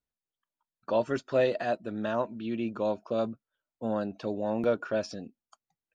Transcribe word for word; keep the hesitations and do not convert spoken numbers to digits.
Golfers play at the Mount Beauty Golf Club on Toowoomba Crescent.